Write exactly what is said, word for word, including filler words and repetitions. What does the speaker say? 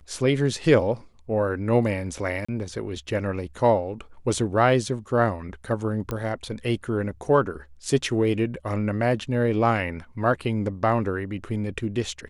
Slater's Hill, or No Man's Land as it was generally called, was a rise of ground covering perhaps an acre and a quarter, situated on an imaginary line marking the boundary between the two districts.